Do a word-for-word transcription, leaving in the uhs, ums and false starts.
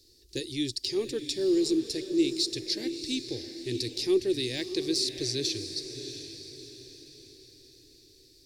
that used counterterrorism techniques to track people and to counter the activists' positions.